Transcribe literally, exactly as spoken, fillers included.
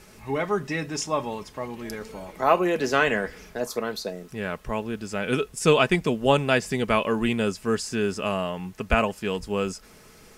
Whoever did this level, it's probably their fault. Probably a designer. That's what I'm saying. Yeah, probably a designer. So I think the one nice thing about Arenas versus um, the Battlefields was